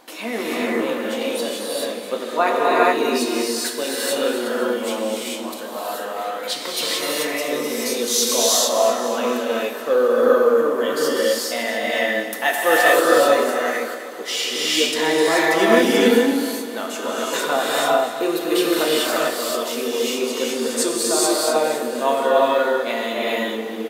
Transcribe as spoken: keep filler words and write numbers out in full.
Carrying Jesus, but the black lady explains to her, you know, she lost her daughter, and she puts her hand into a scar, like, like her, her wrist, and at first I was like, was she attacked by a demon? No, she wasn't. Uh, it was because she cut herself, so she was, she was getting the suicide side of her daughter, and